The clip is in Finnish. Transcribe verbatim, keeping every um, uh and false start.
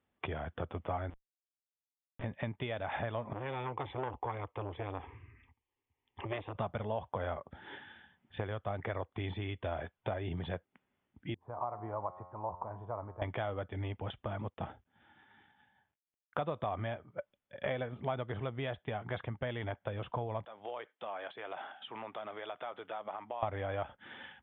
Että tota, en, en, en tiedä. Heillä on, heillä on kanssa lohkoajattelu siellä viisisataa per lohko ja siellä jotain kerrottiin siitä, että ihmiset itse arvioivat sitten lohkojen sisällä, miten käyvät ja niin poispäin, mutta katsotaan. Me eilen laitoinkin sulle viestiä kesken pelin, että jos Kouvola tämän voittaa ja siellä sunnuntaina vielä täytetään vähän baaria ja